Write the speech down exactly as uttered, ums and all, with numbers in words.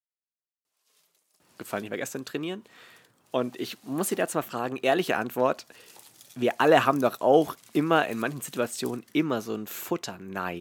gefallen. Ich war gestern trainieren und ich muss Sie dazu mal fragen, ehrliche Antwort, wir alle haben doch auch immer in manchen Situationen immer so ein Futterneid.